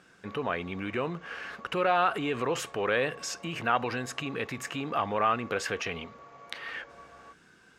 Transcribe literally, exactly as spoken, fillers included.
a iným ľuďom, ktorá je v rozpore s ich náboženským, etickým a morálnym presvedčením.